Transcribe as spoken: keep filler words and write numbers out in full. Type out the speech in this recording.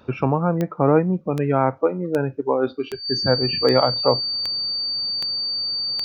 شما هم یه کارایی میکنه یا حرفایی میزنه که باعث بشه پسرش و یا اطراف